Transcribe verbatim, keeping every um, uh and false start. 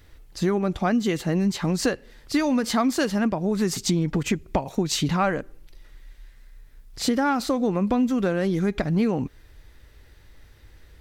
只有我们团结才能强盛，只有我们强盛才能保护自己，进一步去保护其他人。其他受过我们帮助的人也会感念我们。